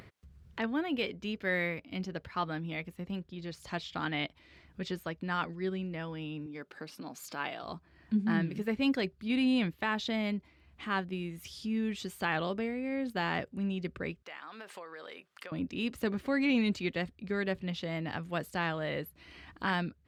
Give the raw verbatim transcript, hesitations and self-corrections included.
I want to get deeper into the problem here because I think you just touched on it, which is like not really knowing your personal style. Mm-hmm. Um, because I think like beauty and fashion have these huge societal barriers that we need to break down before really going deep. So before getting into your def- your definition of what style is, um,